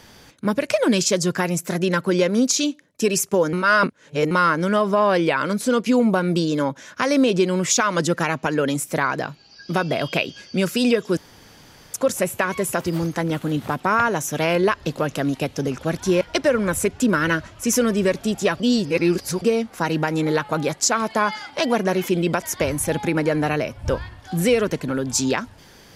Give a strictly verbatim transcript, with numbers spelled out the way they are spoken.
Ma perché non esci a giocare in stradina con gli amici? Ti rispondo, ma, eh, ma non ho voglia, non sono più un bambino. Alle medie non usciamo a giocare a pallone in strada. Vabbè, ok, mio figlio è così. Scorsa estate è stato in montagna con il papà, la sorella e qualche amichetto del quartiere e per una settimana si sono divertiti a fare i bagni nell'acqua ghiacciata e guardare i film di Bud Spencer prima di andare a letto. Zero tecnologia,